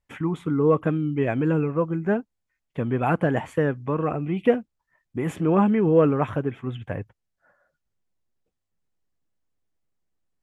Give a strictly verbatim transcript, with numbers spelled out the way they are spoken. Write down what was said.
فلوسه اللي هو كان بيعملها للراجل ده كان بيبعتها لحساب بره امريكا باسم وهمي، وهو اللي راح خد الفلوس بتاعتها.